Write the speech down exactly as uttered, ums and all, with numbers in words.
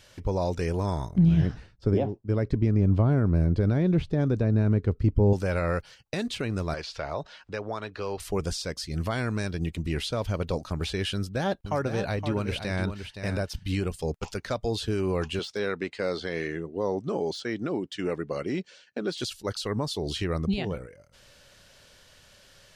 people all day long, yeah. right? So they yeah. they like to be in the environment. And I understand the dynamic of people that are entering the lifestyle that want to go for the sexy environment, and you can be yourself, have adult conversations. That part that of it, I do, understand, I do understand, and that's beautiful. But the couples who are just there because, hey, well, no, say no to everybody, and let's just flex our muscles here on the yeah. pool area.